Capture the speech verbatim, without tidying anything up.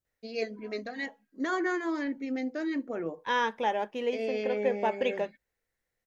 Y el pimentón, en- no, no, no, el pimentón en polvo. Ah, claro, aquí le dicen creo que Eh, paprika.